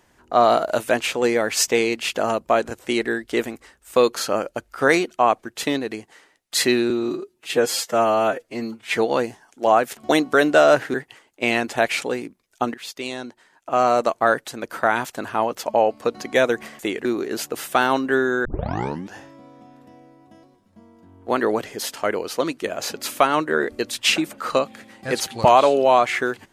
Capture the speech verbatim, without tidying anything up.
uh, eventually are staged uh, by the theater, giving folks a, a great opportunity to just uh, enjoy live. Wayne Brenda, who and actually understand uh, the art and the craft and how it's all put together. Theater, who is the founder. Wonder what his title is. Let me guess. It's founder. It's chief cook. That's it's close. Bottle washer.